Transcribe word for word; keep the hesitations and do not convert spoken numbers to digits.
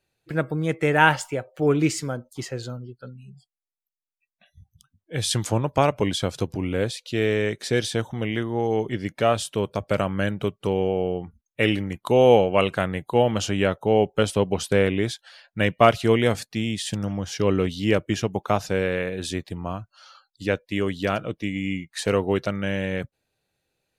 πριν από μια τεράστια, πολύ σημαντική σεζόν για τον Iggy. Ε, συμφωνώ πάρα πολύ σε αυτό που λες και ξέρεις, έχουμε λίγο ειδικά στο ταπεραμέντο το ελληνικό, βαλκανικό, μεσογειακό, πες το όπως θέλεις, να υπάρχει όλη αυτή η συνωμοσιολογία πίσω από κάθε ζήτημα, γιατί ο Γιάν, ότι ξέρω εγώ ήταν